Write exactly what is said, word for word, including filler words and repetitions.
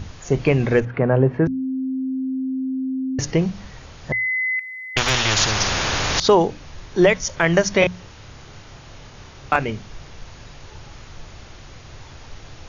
Second, risk analysis, testing, and evaluations. So let's understand planning.